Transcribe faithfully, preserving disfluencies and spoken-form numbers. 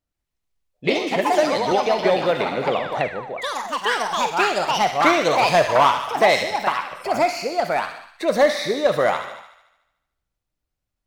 凌晨三点多，彪哥领着个老太婆过来。这个老太婆，这个老太婆啊，带着大，这才十月份啊，这才十月份啊。